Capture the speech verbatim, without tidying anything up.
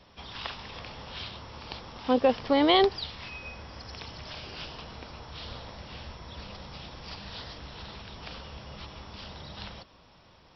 Want to go swimming?